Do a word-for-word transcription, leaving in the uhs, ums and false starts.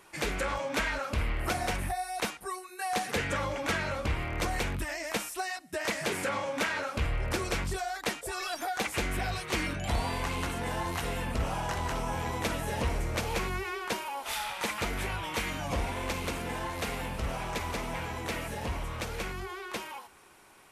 It don't matter. Redhead, brunette. It don't matter. Break dance, slam dance. It don't matter. Do the jerk until it hurts. I'm telling you, ain't nothing wrong with it. I'm telling you, ain't nothing wrong with it.